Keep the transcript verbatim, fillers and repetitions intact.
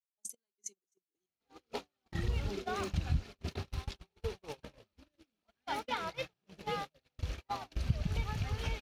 pasti lagi sibuk-sibuknya.